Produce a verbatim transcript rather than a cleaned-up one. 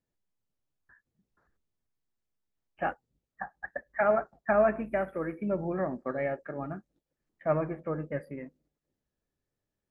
छा, छा, छावा छावा की क्या स्टोरी थी? मैं भूल रहा हूँ, थोड़ा याद करवाना। छावा की स्टोरी कैसी है?